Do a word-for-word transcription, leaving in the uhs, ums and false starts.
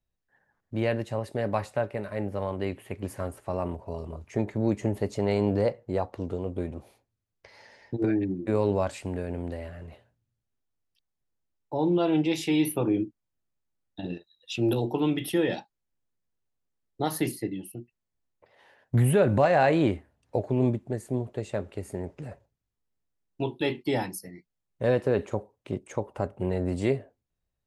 Bir yerde çalışmaya başlarken aynı zamanda yüksek lisansı falan mı kovalamalı? Çünkü bu üçün seçeneğin de yapıldığını duydum. Böyle bir Hmm. yol var şimdi önümde yani. Ondan önce şeyi sorayım. Ee, Şimdi okulun bitiyor ya. Nasıl hissediyorsun? Güzel, bayağı iyi. Okulun bitmesi muhteşem kesinlikle. Mutlu etti yani seni. Evet evet, çok çok tatmin edici.